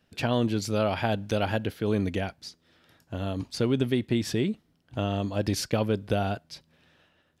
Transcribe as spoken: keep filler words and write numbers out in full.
challenges that I had that I had to fill in the gaps. Um, so with the V P C, um, I discovered that